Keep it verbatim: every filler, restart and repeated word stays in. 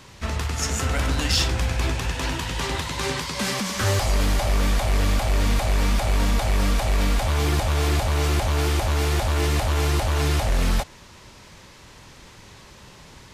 This is the revolution.